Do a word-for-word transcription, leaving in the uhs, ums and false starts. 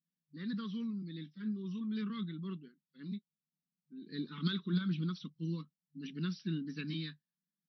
لان ده ظلم للفن وظلم للراجل برضه، يعني فاهمني؟ الاعمال كلها مش بنفس القوه، مش بنفس الميزانيه،